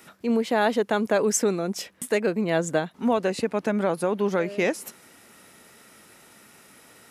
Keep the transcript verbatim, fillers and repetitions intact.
i musiała się tamta usunąć z tego gniazda. Młode się potem rodzą, dużo ich jest?